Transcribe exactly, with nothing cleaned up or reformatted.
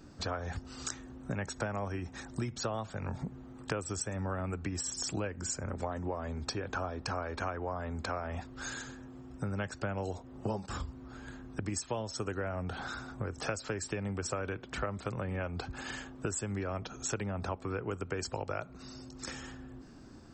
The next panel, he leaps off and does the same around the beast's legs, and wind, wind, tie, tie, tie, wind, tie. Then the next panel, whump. The beast falls to the ground, with Testface standing beside it triumphantly, and the symbiont sitting on top of it with the baseball bat.